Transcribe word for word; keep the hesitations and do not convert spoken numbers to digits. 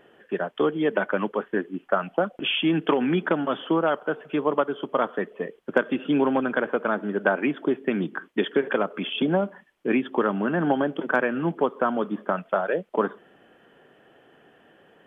respiratorie, dacă nu păstrezi distanța și într-o mică măsură ar putea să fie vorba de suprafețe. Ăsta ar fi singurul mod în care se transmite, dar riscul este mic. Deci cred că la piscină riscul rămâne în momentul în care nu poți să am o distanțare